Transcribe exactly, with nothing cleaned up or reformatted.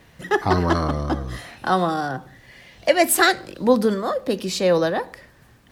Ama. Ama. Evet, sen buldun mu peki şey olarak?